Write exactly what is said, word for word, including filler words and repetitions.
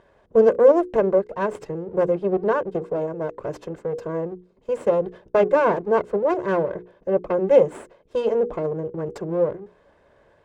When the Earl of Pembroke asked him whether he would not give way on that question for a time, he said, "By God, not for one hour," and upon this he and the Parliament went to war.